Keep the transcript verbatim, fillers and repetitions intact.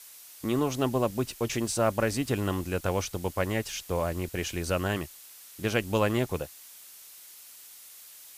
Не нужно было быть очень сообразительным для того, чтобы понять, что они пришли за нами. Бежать было некуда.